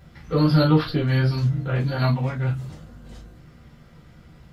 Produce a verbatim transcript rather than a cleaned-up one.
Irgendwas in der Luft gewesen, da hinten in der Brücke.